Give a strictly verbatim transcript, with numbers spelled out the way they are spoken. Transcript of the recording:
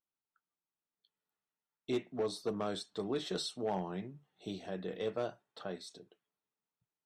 It was the most delicious wine he had ever tasted.